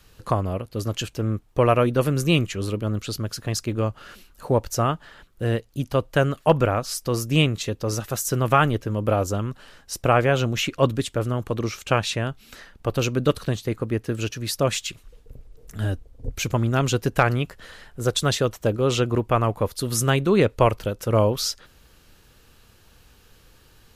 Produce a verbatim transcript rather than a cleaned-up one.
Connor, to znaczy w tym polaroidowym zdjęciu zrobionym przez meksykańskiego chłopca, i to ten obraz, to zdjęcie, to zafascynowanie tym obrazem sprawia, że musi odbyć pewną podróż w czasie po to, żeby dotknąć tej kobiety w rzeczywistości. Przypominam, że Titanic zaczyna się od tego, że grupa naukowców znajduje portret Rose